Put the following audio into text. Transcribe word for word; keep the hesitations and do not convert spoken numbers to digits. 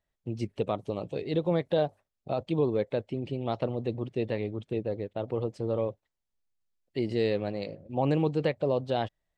জিততে পারতো না। তো এরকম একটা আহ, কি বলবো, একটা থিঙ্কিং মাথার মধ্যে ঘুরতেই থাকে ঘুরতেই থাকে। তারপর হচ্ছে ধরো এই যে মানে মনের মধ্যে তো একটা লজ্জা আসে